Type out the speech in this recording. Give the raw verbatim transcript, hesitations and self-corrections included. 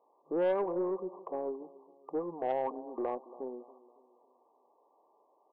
Where will we stay till morning blossoms?